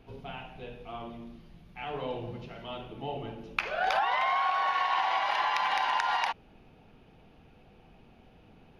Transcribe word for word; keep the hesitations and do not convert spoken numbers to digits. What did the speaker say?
The fact that um, Arrow, which I'm on at the moment,